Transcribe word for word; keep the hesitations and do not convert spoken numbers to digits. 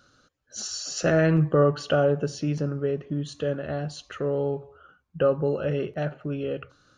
Sandberg started the season with Houston Astros Double-A affiliate.